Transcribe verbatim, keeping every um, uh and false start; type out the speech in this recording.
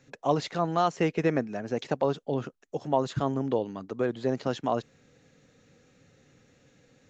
alışkanlığa sevk edemediler. Mesela kitap alış- oluş- okuma alışkanlığım da olmadı. Böyle düzenli çalışma